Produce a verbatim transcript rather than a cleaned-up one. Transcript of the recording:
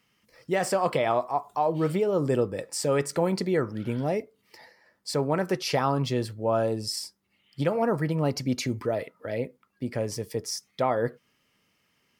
Yeah, so okay, I'll, I'll I'll reveal a little bit. So it's going to be a reading light. So one of the challenges was you don't want a reading light to be too bright, right? Because if it's dark,